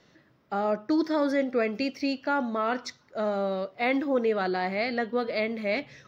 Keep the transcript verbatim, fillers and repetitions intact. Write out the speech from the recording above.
two thousand twenty three का मार्च and uh, होने वाला है, लगभग एंड है,